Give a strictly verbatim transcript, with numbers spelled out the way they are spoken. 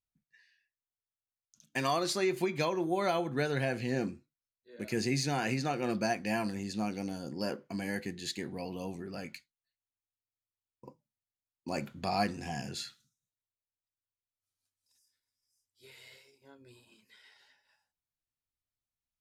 And honestly, if we go to war, I would rather have him yeah. because he's not he's not going to back down, and he's not going to let America just get rolled over like like Biden has. Yeah, I mean,